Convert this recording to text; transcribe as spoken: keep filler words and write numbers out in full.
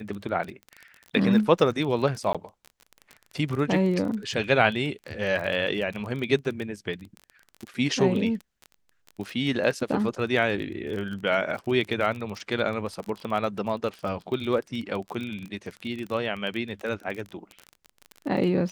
انت بتقول عليه. لكن امم الفتره دي والله صعبه. في بروجكت ايوه شغال عليه آه، يعني مهم جدا بالنسبه لي، وفي شغلي، ايوه وفي للاسف صح الفتره دي ع- اخويا كده عنده مشكله، انا بسبورت معاه على قد ما اقدر، فكل وقتي او كل تفكيري ضايع ما بين الثلاث حاجات دول. ايوه